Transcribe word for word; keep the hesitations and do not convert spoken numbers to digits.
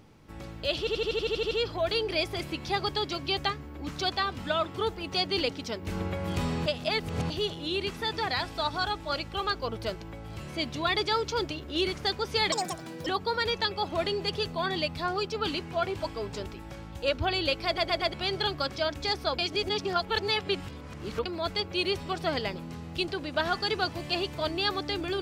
एही होर्डिंग रे से शिक्षागत योग्यता उच्चता ब्लड ग्रुप इत्यादि लिखिछन्ति। एही ई रिक्शा द्वारा शहर परिक्रमा करूछन्ति। से जुआडे जाउछन्ति ई रिक्शा को सियाडे लोक माने तांको होर्डिंग देखि कोन लेखा होइछि बोली पढी पकाउछन्ति। एभली लेखा दादा दीपेन्द्रଙ୍କ चर्चा सब मते तीस वर्ष हेलानी किंतु विवाह करबाकू केही कन्या मते मिलु